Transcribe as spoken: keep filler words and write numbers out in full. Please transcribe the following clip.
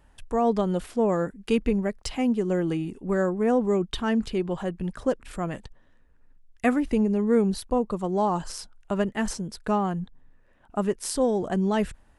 sprawled on the floor, gaping rectangularly where a railroad timetable had been clipped from it. Everything in the room spoke of a loss, of an essence gone, of its soul and life